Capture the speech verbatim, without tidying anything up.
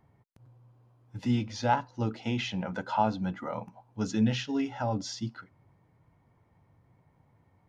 The exact location of the Cosmodrome was initially held secret.